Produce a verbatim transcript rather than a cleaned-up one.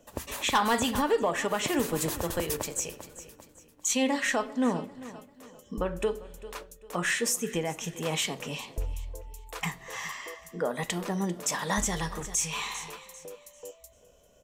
সামাজিকভাবে বসবাসের উপযুক্ত হয়ে উঠেছে। ছেঁড়া স্বপ্ন বড্ড অস্বস্তিতে রাখে তিয়াশাকে। গলাটাও কেমন জ্বালা জ্বালা করছে।